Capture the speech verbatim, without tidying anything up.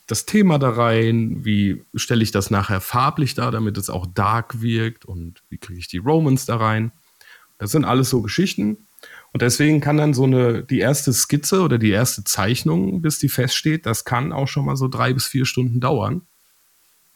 das Thema da rein, wie stelle ich das nachher farblich dar, damit es auch dark wirkt und wie kriege ich die Romans da rein. Das sind alles so Geschichten und deswegen kann dann so eine, die erste Skizze oder die erste Zeichnung, bis die feststeht, das kann auch schon mal so drei bis vier Stunden dauern.